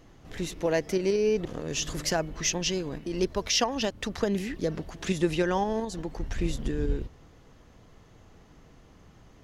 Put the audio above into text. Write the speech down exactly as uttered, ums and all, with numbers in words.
Plus pour la télé, euh, je trouve que ça a beaucoup changé. Ouais. L'époque change à tout point de vue. Il y a beaucoup plus de violence, beaucoup plus de...